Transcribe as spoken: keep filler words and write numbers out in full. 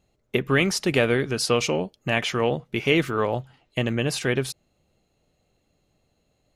It brings together the social, natural, behavioral, and administrative